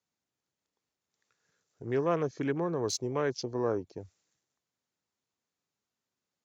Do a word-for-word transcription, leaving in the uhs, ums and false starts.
Милана Филимонова снимается в Лайке.